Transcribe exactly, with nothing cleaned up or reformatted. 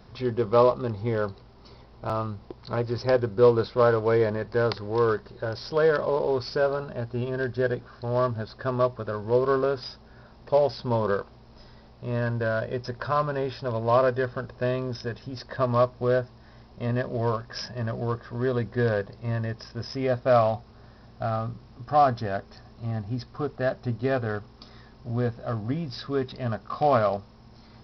your development here. Um, I just had to build this right away, and it does work. Uh, Slayer zero zero seven at the Energetic Forum has come up with a rotorless pulse motor, and uh, it's a combination of a lot of different things that he's come up with, and it works, and it works really good. And it's the C F L um, project, and he's put that together with a reed switch and a coil,